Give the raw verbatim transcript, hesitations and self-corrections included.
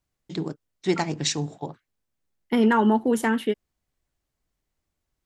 对我最大一个收获。哎，那我们互相学。